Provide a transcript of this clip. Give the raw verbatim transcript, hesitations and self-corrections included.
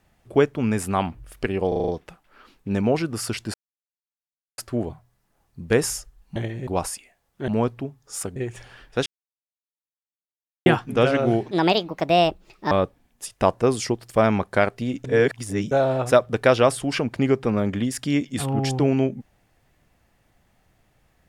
което не знам в природата, не може да съществува без съгласие. Моето съгласие. Yeah, Даже да. го... Намерих го къде а, цитата, защото това е Маккарти. Е, да. Сега, да кажа, аз слушам книгата на английски изключително